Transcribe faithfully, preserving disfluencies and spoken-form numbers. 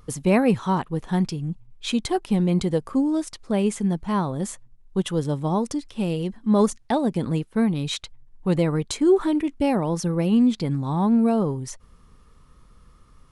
was very hot with hunting, she took him into the coolest place in the palace, which was a vaulted cave most elegantly furnished, where there were two hundred barrels arranged in long rows.